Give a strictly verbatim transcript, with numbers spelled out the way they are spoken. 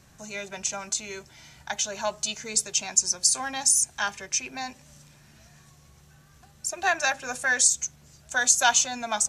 here has been shown to actually help decrease the chances of soreness after treatment. Sometimes after the first first session, the muscle